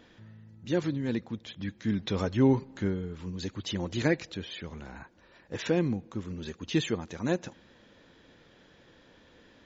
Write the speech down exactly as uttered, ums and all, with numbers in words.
Bienvenue à l'écoute du Culte Radio, que vous nous écoutiez en direct sur la F M ou que vous nous écoutiez sur Internet.